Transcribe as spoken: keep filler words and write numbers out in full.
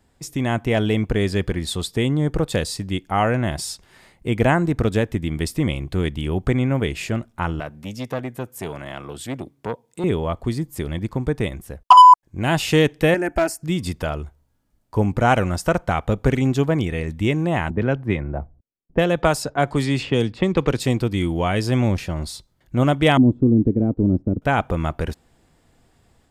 destinati alle imprese per il sostegno ai processi di R and S e grandi progetti di investimento e di Open Innovation alla digitalizzazione, allo sviluppo e o acquisizione di competenze. Nasce Telepass Digital. Comprare una startup per ringiovanire il D N A dell'azienda. Telepass acquisisce il cento per cento di Wise Emotions. Non abbiamo solo integrato una startup, ma per